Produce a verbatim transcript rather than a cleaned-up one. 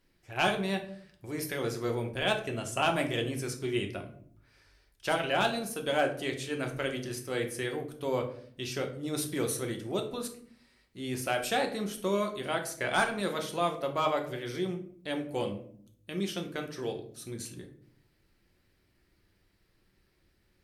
Армия выстроилась в боевом порядке на самой границе с Кувейтом. Чарли Аллен собирает тех членов правительства и ЦРУ, кто еще не успел свалить в отпуск, и сообщает им, что иракская армия вошла вдобавок в режим эм кон, Emission Control в смысле.